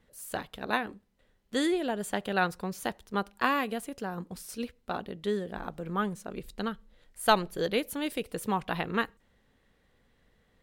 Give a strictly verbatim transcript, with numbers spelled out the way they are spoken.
Säkra larm. Vi gillade Säkra larms koncept med att äga sitt larm och slippa de dyra abonnemangsavgifterna. Samtidigt som vi fick det smarta hemmet.